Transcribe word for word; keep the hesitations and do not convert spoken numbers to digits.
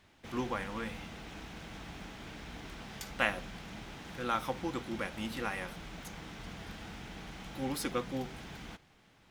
ลูกไว้นะเว้ยแต่เวลาเขาพูดกับกูแบบนี้ทีไรอะกูรู้สึกว่ากู